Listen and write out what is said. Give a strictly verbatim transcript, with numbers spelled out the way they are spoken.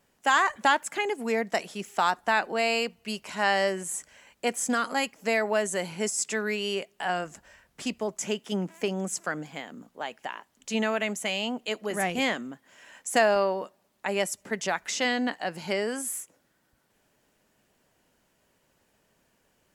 That that's kind of weird that he thought that way, because it's not like there was a history of people taking things from him like that. Do you know what I'm saying? It was right. him. So I guess projection of his.